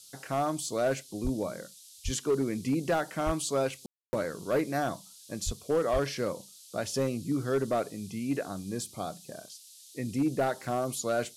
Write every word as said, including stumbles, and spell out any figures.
com slash Blue Wire. Just go to Indeed.com slash Blue Wire right now and support our show by saying you heard about Indeed on this podcast. Indeed.com slash